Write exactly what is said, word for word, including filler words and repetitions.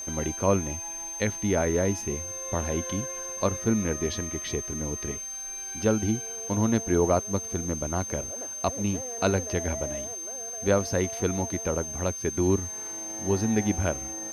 मणिकौल ने F T I आई से पढ़ाई की और फिल्म निर्देशन के क्षेत्र में उतरे। जल्द ही उन्होंने प्रयोगात्मक फिल्में बनाकर अपनी अलग जगह बनाई। व्यावसायिक फिल्मों की तड़क भड़क से दूर वो जिंदगी भर